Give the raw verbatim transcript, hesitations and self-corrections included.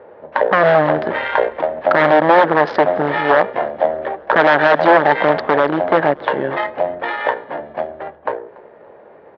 Un monde, quand les nègres se convoient, quand la radio rencontre la littérature.